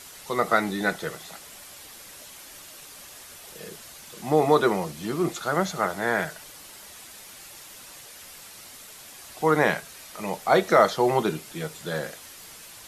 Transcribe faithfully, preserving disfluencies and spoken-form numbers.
こんな感じになっちゃいました。えー、もうもうでも十分使いましたからね。これね、あの相川小モデルっていうやつで、